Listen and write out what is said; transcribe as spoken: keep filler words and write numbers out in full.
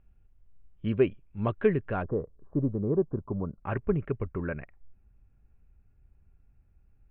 இவை மக்களுக்காக சிறிது நேரத்திற்கு முன் அர்ப்பணிக்கப்பட்டுள்ளன.